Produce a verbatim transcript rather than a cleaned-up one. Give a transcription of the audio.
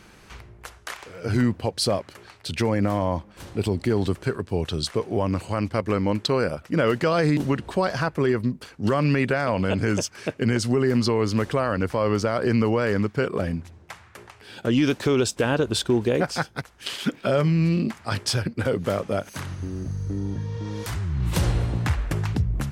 who pops up to join our little guild of pit reporters, but one Juan Pablo Montoya. You know, a guy who would quite happily have run me down in his in his Williams or his McLaren if I was out in the way in the pit lane. Are you the coolest dad at the school gates? um, I don't know about that.